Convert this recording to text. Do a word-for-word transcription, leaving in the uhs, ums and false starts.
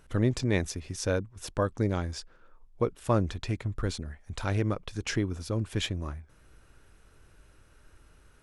Turning to Nancy, he said, with sparkling eyes, "What fun to take him prisoner and tie him up to the tree with his own fishing line."